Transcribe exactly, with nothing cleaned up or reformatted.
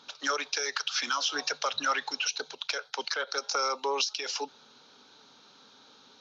партньорите, като финансовите партньори, които ще подкрепят българския футбол.